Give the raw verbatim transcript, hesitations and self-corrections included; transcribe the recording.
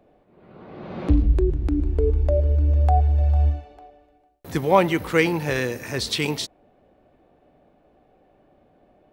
The war in Ukraine ha has changed